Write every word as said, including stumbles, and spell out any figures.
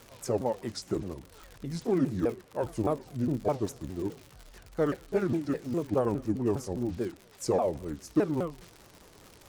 ceva externă. Există un levier acționat din partea stângă, care permite înlăturarea întrebărilor sau nu de țeavă externă